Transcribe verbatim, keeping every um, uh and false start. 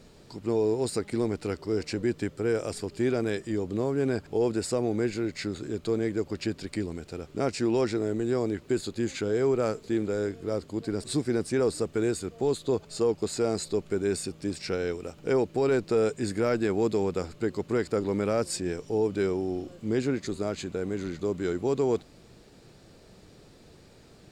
Ukupno osam kilometara koje će biti preasfaltirane i obnovljene, ovdje samo u Međurječju je to negdje oko četiri kilometara. Znači uloženo je milijun i petsto tisuća eura, tim da je grad Kutina sufinancirao sa pedeset posto sa oko sedamsto pedeset tisuća eura. Evo, pored izgradnje vodovoda preko projekta aglomeracije ovdje u Međurječju, znači da je Međurjeć dobio i vodovod.